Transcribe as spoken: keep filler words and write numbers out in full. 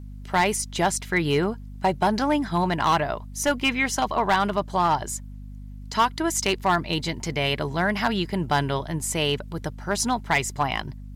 Priced just for you by bundling home and auto, so give yourself a round of applause. Talk to a State Farm agent today to learn how you can bundle and save with the Personal Price Plan.